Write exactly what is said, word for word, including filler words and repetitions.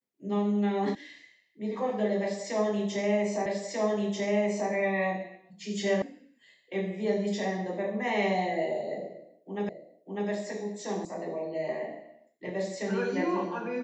Non mi ricordo le versioni Cesare, versioni Cesare, Cicerone e via dicendo. Per me una, una persecuzione sono state quelle le versioni in latino.